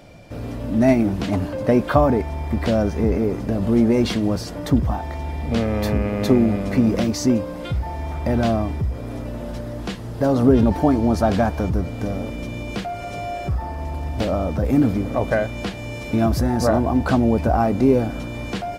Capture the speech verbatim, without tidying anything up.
name, and they caught it because it, it, the abbreviation was Tupac, mm. two P A C, and um, that was the original point. Once I got the the the, the, uh, the interview, okay, you know what I'm saying. So right. I'm, I'm coming with the idea.